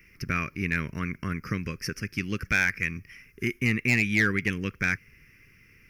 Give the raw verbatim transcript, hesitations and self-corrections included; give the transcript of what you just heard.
about, you know, on, on Chromebooks. It's like you look back and in, in a year we're going to look back